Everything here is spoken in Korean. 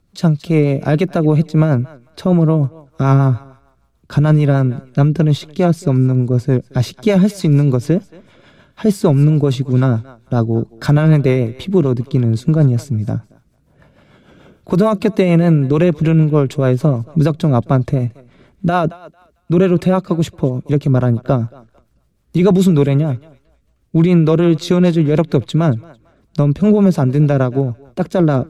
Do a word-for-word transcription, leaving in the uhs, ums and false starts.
않게 알겠다고 했지만 처음으로 아 가난이란 남들은 쉽게 할 수 없는 것을 아 쉽게 할 수 있는 것을 할 수 없는 것이구나 라고 가난에 대해 피부로 느끼는 순간이었습니다. 고등학교 때에는 노래 부르는 걸 좋아해서 무작정 아빠한테 나 노래로 대학 가고 싶어 이렇게 말하니까 네가 무슨 노래냐? 우린 너를 지원해줄 여력도 없지만 넌 평범해서 안 된다라고 딱 잘라